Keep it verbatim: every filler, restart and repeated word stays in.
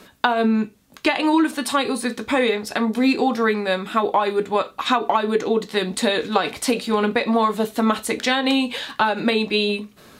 um, getting all of the titles of the poems and reordering them how I would how I would order them to like take you on a bit more of a thematic journey, um, maybe